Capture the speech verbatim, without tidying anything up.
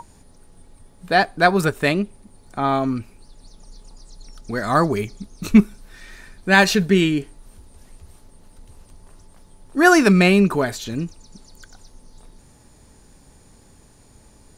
that that was a thing. Um, where are we? That should be really the main question.